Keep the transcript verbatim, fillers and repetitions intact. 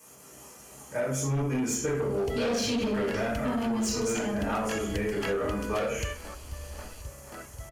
Absolutely despicable. Yes, she did. That, uh, so that houses made of their own flesh.